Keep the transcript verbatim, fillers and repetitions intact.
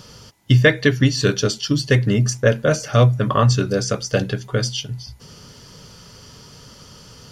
Effective researchers choose techniques that best help them answer their substantive questions.